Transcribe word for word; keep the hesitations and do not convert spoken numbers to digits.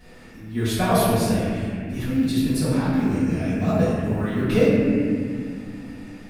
Your spouse will say, you know, you've just been so happy lately, I love it, or your kid.